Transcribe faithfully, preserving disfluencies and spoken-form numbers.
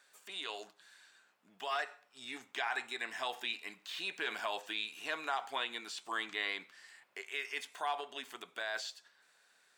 field, but you've got to get him healthy and keep him healthy. Him not playing in the spring game, it, it's probably for the best.